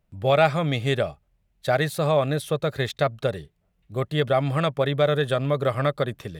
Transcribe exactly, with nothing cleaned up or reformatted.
ବରାହମିହିର, ଚାରିଶହ ଅନେଶ୍ୱତ ଖ୍ରୀଷ୍ଟାବ୍ଦରେ, ଗୋଟିଏ ବ୍ରାହ୍ମଣ ପରିବାରରେ ଜନ୍ମଗ୍ରହଣ କରିଥିଲେ ।